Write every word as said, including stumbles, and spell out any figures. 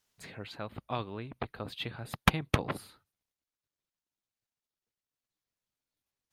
She makes herself ugly because she has pimples.